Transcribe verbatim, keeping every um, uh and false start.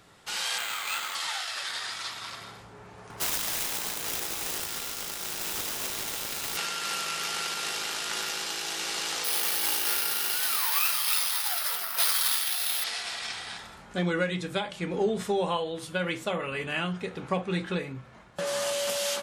Then we're ready to vacuum all four holes very thoroughly now, get them properly clean.